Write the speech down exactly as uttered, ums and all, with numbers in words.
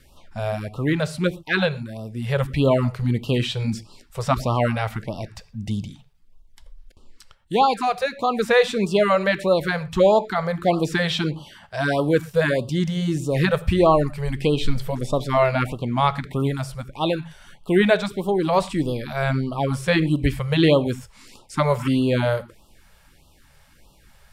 Uh, Karina Smith-Allen, uh, the head of P R and communications for Sub-Saharan Africa at Didi. Yeah, it's our tech conversations here on Metro F M Talk. I'm in conversation uh, with uh, Didi's uh, head of P R and communications for the Sub-Saharan African market, Karina Smith-Allen. Karina, just before we lost you there, um, I was saying you'd be familiar with some of the uh,